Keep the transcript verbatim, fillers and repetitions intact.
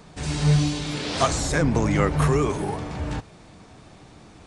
Assemble your crew.